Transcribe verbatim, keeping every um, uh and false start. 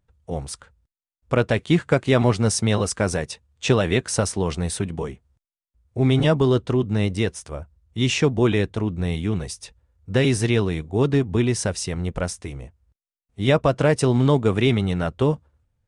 Омск. Про таких, как я, можно смело сказать, человек со сложной судьбой. У меня было трудное детство, еще более трудная юность, да и зрелые годы были совсем непростыми. Я потратил много времени на то,